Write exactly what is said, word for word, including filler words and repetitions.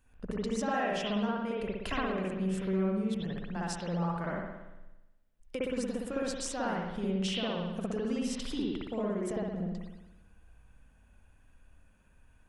The desire shall not make a coward of me for your amusement, Master Locker. It was the first sign he had shown of the least heat or resentment.